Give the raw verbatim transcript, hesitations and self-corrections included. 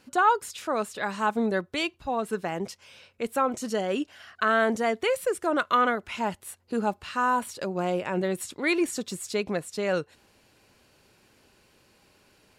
Dogs Trust are having their Big Paws event. It's on today, and uh, this is going to honour pets who have passed away, and there's really such a stigma still.